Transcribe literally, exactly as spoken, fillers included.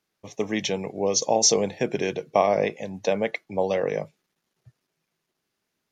of the region was also inhibited by endemic malaria.